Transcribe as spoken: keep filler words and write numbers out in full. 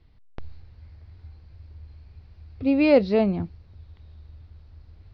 привет женя